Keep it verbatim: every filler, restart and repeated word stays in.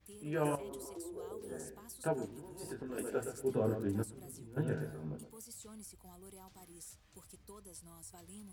いや、多分聞いてそんな言ったことあるといないんじゃないですか、あんまり。